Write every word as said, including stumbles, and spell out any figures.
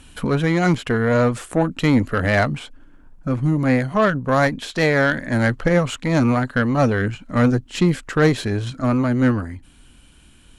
was a youngster of fourteen, perhaps, of whom a hard, bright stare and a pale skin like her mother's are the chief traces on my memory.